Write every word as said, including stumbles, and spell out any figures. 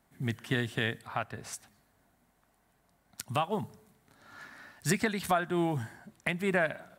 mit Kirche hattest. Warum? Sicherlich, weil du entweder